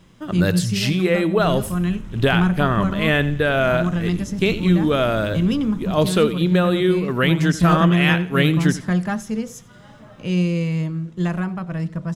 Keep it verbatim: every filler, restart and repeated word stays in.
Um, that's G A wealth dot com. And uh, can't you uh, also email you, Ranger Tom at Ranger...